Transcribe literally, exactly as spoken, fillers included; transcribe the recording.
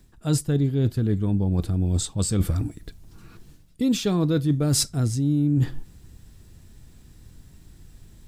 از طریق تلگرام با ما تماس حاصل فرمایید. این شهادتی بس عظیم